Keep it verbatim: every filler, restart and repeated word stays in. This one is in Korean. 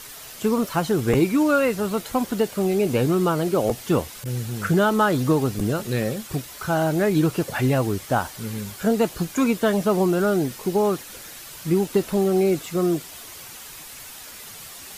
지금 사실 외교에 있어서 트럼프 대통령이 내놓을 만한 게 없죠. 음흠. 그나마 이거거든요. 네. 북한을 이렇게 관리하고 있다. 음흠. 그런데 북쪽 입장에서 보면은 그거 미국 대통령이 지금